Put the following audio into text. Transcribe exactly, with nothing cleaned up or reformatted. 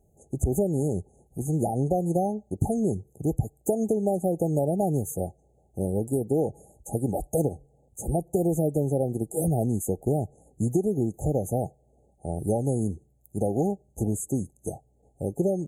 이 조선이 무슨 양반이랑 평민 그리고 백정들만 살던 나라는 아니었어요. 예, 여기에도 자기 멋대로 제멋대로 살던 사람들이 꽤 많이 있었고요. 이들을 일컬어서 어, 연예인이라고 부를 수도 있죠. 어, 그럼